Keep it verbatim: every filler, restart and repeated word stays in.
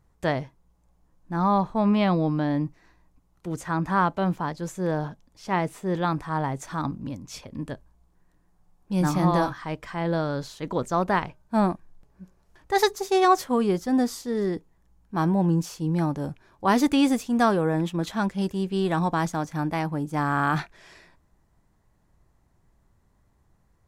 对，然后后面我们补偿他的办法就是下一次让他来唱免钱的，免钱的，还开了水果招待。嗯，但是这些要求也真的是蛮莫名其妙的。我还是第一次听到有人什么唱 K T V， 然后把小强带回家。